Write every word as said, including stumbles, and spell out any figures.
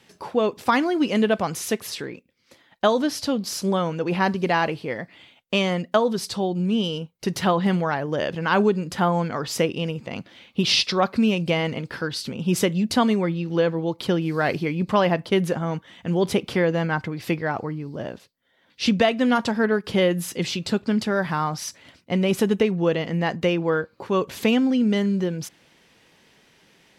Quote, finally, we ended up on sixth street. Elvis told Sloan that we had to get out of here. And Elvis told me to tell him where I lived, and I wouldn't tell him or say anything. He struck me again and cursed me. He said, you tell me where you live or we'll kill you right here. You probably have kids at home and we'll take care of them after we figure out where you live. She begged them not to hurt her kids if she took them to her house, and they said that they wouldn't and that they were, quote, family men themselves.